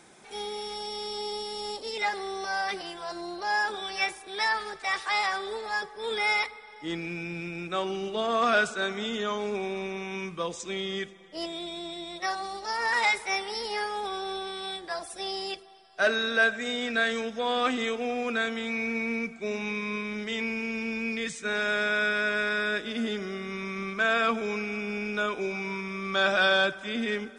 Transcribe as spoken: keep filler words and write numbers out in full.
إلى الله والله يسمع تحاوركما إن الله سميع بصير إن الله سميع بصير الذين يظاهرون منكم من نسائهم ما هن أمهاتهم